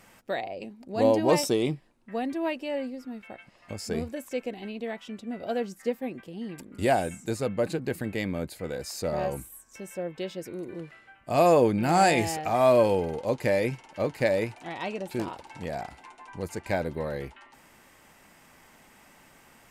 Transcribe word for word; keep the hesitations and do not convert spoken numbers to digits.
spray. When well, do we'll I, see. When do I get to use my fart? We'll see. Move the stick in any direction to move. Oh, there's different games. Yeah, there's a bunch of different game modes for this. So Press to serve dishes. Ooh, ooh. Oh, nice. Yes. Oh, okay. Okay. All right, I get to stop. Yeah. What's the category?